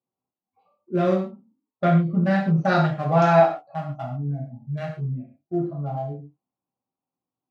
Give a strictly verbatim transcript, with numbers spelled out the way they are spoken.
แล้วตอนนี้คุณแม่คุณทราบไหมครับว่าทางสามีใหม่ของคุณแม่คุณเนี่ยผู้ทำร้าย